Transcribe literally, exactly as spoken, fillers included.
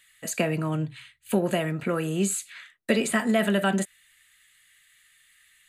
that's going on for their employees. But it's that level of understanding